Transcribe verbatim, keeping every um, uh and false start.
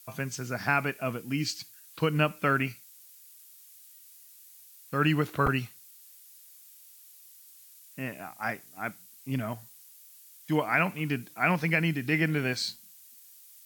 offense has a habit of at least putting up thirty. thirty with Purdy. And I, I, you know, do I don't need to, I don't think I need to dig into this.